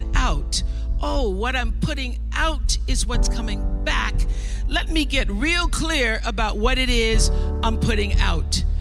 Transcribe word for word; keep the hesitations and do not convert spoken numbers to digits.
out. Oh, what I'm putting out is what's coming back. Let me get real clear about what it is I'm putting out.